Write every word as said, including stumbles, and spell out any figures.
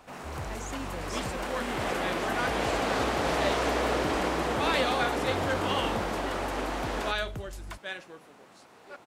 I see this. We support you, man. We're not just hey. Caballo, have a safe trip home. Caballo, of course, is the Spanish word for horse.